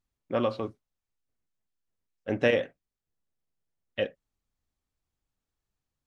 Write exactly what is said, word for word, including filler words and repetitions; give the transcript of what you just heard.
لا لا صوت. انت